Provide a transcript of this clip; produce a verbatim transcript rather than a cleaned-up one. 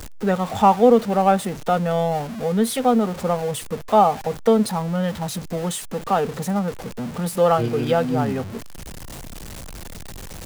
내가 과거로 돌아갈 수 있다면 어느 시간으로 돌아가고 싶을까? 어떤 장면을 다시 보고 싶을까? 이렇게 생각했거든. 그래서 너랑 이거 음. 이야기하려고.